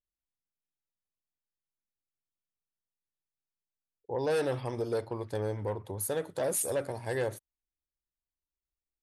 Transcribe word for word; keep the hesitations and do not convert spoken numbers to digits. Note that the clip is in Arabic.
والله انا الحمد لله كله تمام برضه، بس انا كنت عايز اسالك على حاجه.